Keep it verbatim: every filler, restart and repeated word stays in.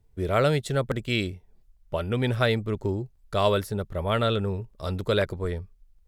విరాళం ఇచ్చినప్పటికీ పన్ను మినహాయింపుకు కావలసిన ప్రమాణాలను అందుకోలేకపోయాం.